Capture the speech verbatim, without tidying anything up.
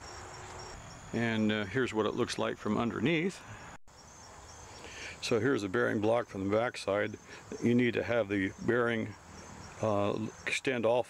And uh, here's what it looks like from underneath. So here's the bearing block from the back side. You need to have the bearing uh, extend off